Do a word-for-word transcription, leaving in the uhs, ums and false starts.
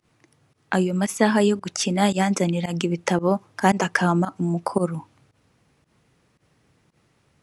Ayo masaha yo gukina yanzaniraga ibitabo kandi akampa umukoro